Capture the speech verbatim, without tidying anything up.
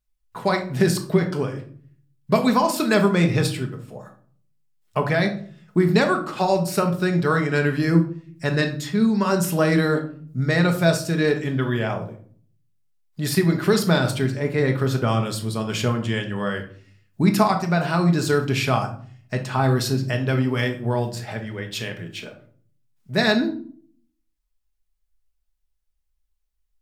quite this quickly. But we've also never made history before, okay? We've never called something during an interview and then two months later manifested it into reality. You see, when Chris Masters, a k a. Chris Adonis, was on the show in January, we talked about how he deserved a shot at Tyrus's N W A World's Heavyweight Championship. Then